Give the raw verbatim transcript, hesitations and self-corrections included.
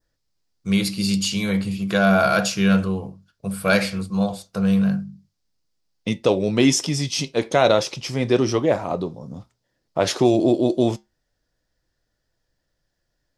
meio esquisitinho, é que fica atirando com flecha nos monstros também, né? Então, o meio esquisitinho. é, Cara, acho que te venderam o jogo errado, mano. Acho que o, o, o,